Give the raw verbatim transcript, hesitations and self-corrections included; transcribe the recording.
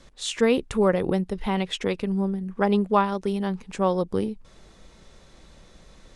Straight toward it went the panic-stricken woman, running wildly and uncontrollably.